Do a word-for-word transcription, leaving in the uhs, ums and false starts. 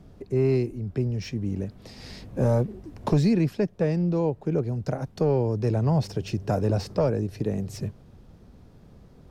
e impegno civile, eh, così riflettendo quello che è un tratto della nostra città, della storia di Firenze.